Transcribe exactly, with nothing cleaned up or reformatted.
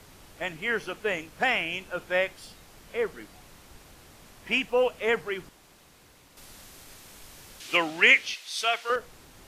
And here's the thing, pain affects everyone. People everywhere. The rich suffer,